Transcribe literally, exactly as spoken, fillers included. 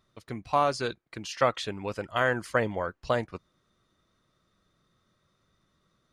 of composite construction with an iron framework planked with